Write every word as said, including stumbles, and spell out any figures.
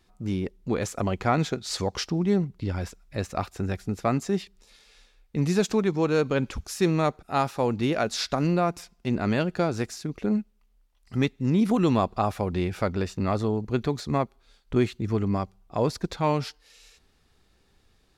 die U S-amerikanische S W O G-Studie, die heißt S achtzehn sechsundzwanzig. In dieser Studie wurde Brentuximab A V D als Standard in Amerika, sechs Zyklen, mit Nivolumab A V D verglichen, also Brentuximab durch Nivolumab ausgetauscht.